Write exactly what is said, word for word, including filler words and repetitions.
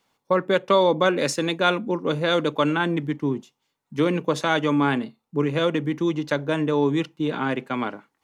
Hol pettowo balɗe e Senegal ɓurɗo heewde ko nanni bituuji, joni ko Sadio Mane ɓuri heewde bituuji caggal nde o wirti Henri Camara.